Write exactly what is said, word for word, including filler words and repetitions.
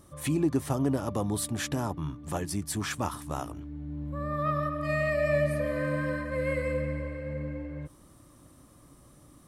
Viele Gefangene aber mussten sterben, weil sie zu schwach waren.